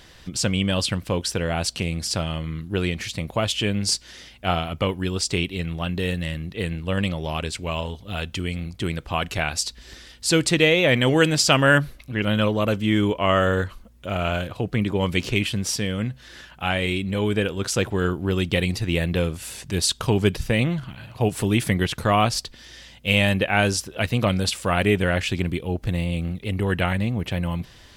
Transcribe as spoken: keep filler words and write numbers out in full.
some emails from folks that are asking some really interesting questions uh, about real estate in London and, and learning a lot as well uh, doing doing the podcast. So today, I know we're in the summer, and I know a lot of you are uh, hoping to go on vacation soon. I know that it looks like we're really getting to the end of this COVID thing, hopefully, fingers crossed. And as I think on this Friday, they're actually going to be opening indoor dining, which I know I'm